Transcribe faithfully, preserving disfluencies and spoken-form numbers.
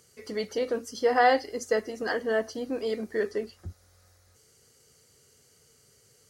Effektivität und Sicherheit ist er diesen Alternativen ebenbürtig.